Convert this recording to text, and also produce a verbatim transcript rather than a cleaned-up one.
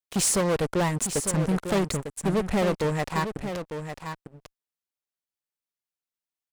He saw at a glance that something fatal, irreparable had happened.